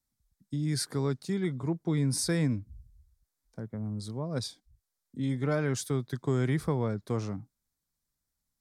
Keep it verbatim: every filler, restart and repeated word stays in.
и сколотили группу Insane, так она называлась, и играли что-то такое рифовое тоже.